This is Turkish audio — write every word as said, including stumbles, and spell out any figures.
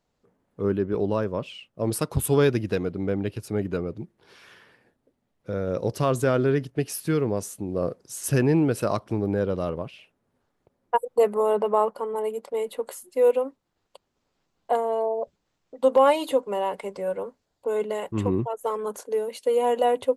Öyle bir olay var. Ama mesela Kosova'ya da gidemedim, memleketime gidemedim. Ee, o tarz yerlere gitmek istiyorum aslında. Senin mesela aklında nereler var? De bu arada Balkanlara gitmeyi çok istiyorum. Ee, Dubai'yi çok merak ediyorum. Böyle Hı çok hı. fazla anlatılıyor. İşte yerler çok